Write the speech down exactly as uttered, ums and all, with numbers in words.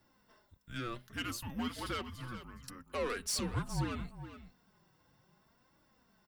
Yeah, hit us. What, what happens? Alright, so Rick Run